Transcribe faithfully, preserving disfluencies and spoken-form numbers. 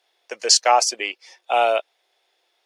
the viscosity. Uh,